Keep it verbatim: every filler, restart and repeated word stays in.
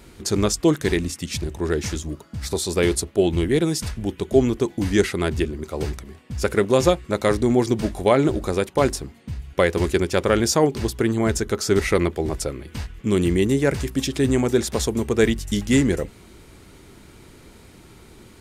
настолько реалистичный окружающий звук, что создается полная уверенность, будто комната увешана отдельными колонками. Закрыв глаза, на каждую можно буквально указать пальцем. Поэтому кинотеатральный саунд воспринимается как совершенно полноценный. Но не менее яркие впечатления модель способна подарить и геймерам.